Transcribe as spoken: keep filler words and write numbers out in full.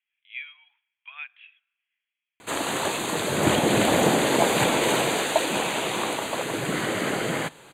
You butt.